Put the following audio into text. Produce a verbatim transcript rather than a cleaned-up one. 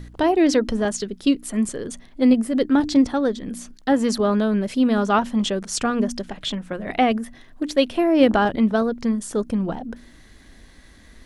Spiders are possessed of acute senses and exhibit much intelligence. As is well known, the females often show the strongest affection for their eggs, which they carry about enveloped in a silken web.